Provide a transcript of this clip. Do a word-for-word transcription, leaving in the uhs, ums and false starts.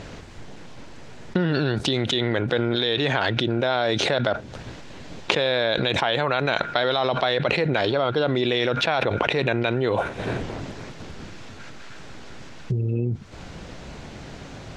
อืมอืมจริงจริงเหมือนเป็นเลที่หากินได้แค่แบบแค่ในไทยเท่านั้นอ่ะไปเวลาเราไปประเทศไหนใช่ป่ะมันก็จะมีเลรสชาติของประเทศนั้นๆอยู่อืม